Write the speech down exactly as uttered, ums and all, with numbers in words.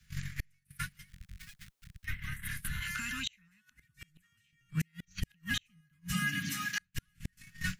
Короче, моя подруга не хочет гулять и очень долго идет.